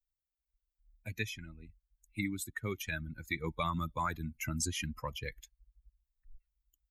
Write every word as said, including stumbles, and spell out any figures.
Additionally, he was the co-chairman of the Obama-Biden Transition Project.